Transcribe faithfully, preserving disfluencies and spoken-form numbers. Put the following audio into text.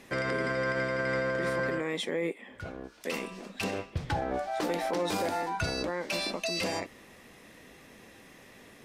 Pretty fucking nice, right? Bang, okay. So he falls down, Grant is fucking back.